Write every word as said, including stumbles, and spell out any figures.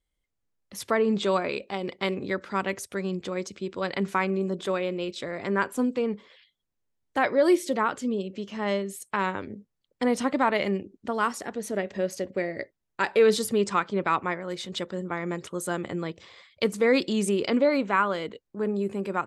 spreading joy and, and your products bringing joy to people and, and finding the joy in nature. And that's something that really stood out to me because, um, and I talk about it in the last episode I posted where I, it was just me talking about my relationship with environmentalism. And like, it's very easy and very valid when you think about